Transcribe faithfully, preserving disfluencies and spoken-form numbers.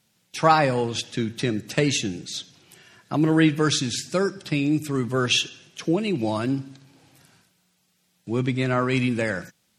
trials to temptations. I'm going to read verses thirteen through verse twenty-one. We'll begin our reading there.